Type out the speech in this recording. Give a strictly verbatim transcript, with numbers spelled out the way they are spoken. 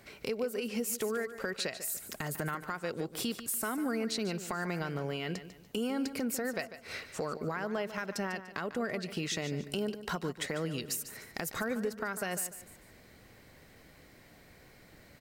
It was a historic purchase, as the nonprofit will keep some ranching and farming on the land and conserve it for wildlife habitat, outdoor education, and public trail use. As part of this process,